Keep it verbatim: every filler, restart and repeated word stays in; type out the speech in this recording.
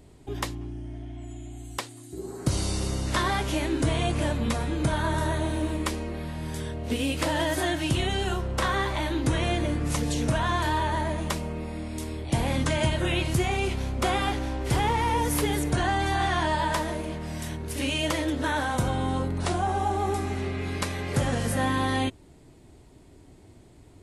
I can't make up my mind. Because of you, I am willing to try. And every day that passes by, I'm feeling my hope, 'cause I